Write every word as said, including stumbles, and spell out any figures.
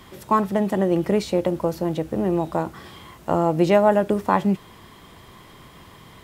confidence అనేది increase చేయడం కోసం అని చెప్పి మేము ఒక విజయవాడ టు ఫ్యాషన్